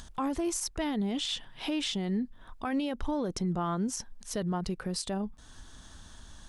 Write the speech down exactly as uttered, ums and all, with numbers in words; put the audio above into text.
"Are they Spanish, Haitian, or Neapolitan bonds?" said Monte Cristo.